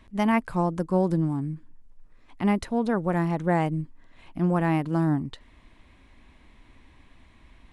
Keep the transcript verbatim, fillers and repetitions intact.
Then I called the Golden One, and I told her what I had read and what I had learned.